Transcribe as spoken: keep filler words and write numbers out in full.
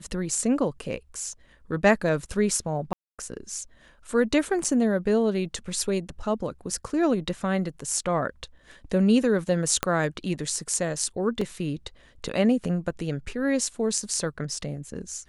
of three single cakes, Rebecca of three small boxes, for a difference in their ability to persuade the public was clearly defined at the start, though neither of them ascribed either success or defeat to anything but the imperious force of circumstances.